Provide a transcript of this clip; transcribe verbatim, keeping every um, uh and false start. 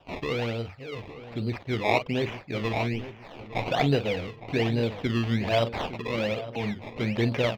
äh, für mich privat nicht, sondern auch andere Pläne für diesen Herbst äh, und den Winter.